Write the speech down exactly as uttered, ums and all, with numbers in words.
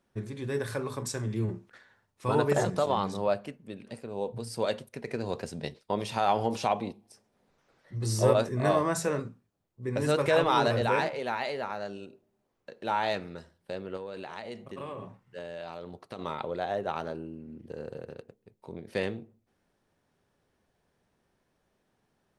الفيديو ده يدخل له خمسة مليون، ما انا فهو فاهم بيزنس طبعا، بالنسبه هو له. اكيد بالاخر، هو بص، هو اكيد كده كده هو كسبان، هو مش ع- هو مش عبيط. هو بالظبط. انما اه مثلا بس انا بالنسبه بتكلم لحمو على العائد، الغلبان، العائد على ال- العام، فاهم؟ اللي هو العائد ال- اه آه، على المجتمع، او العائد على ال آه، الكومي- فاهم؟